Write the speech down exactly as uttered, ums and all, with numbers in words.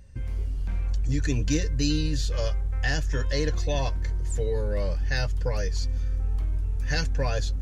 You can get these uh, after eight o'clock for uh, half price. Half price